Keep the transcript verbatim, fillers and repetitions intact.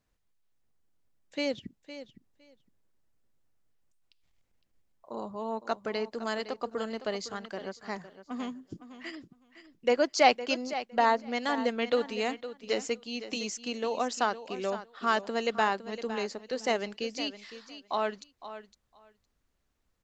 फिर फिर फिर ओहो, कपड़े तुम्हारे तो कपड़ों ने परेशान कर रखा है। देखो, चेक इन बैग में ना लिमिट होती है, जैसे कि तीस किलो और सात किलो। हाथ वाले बैग में तुम ले सकते हो सेवन केजी। और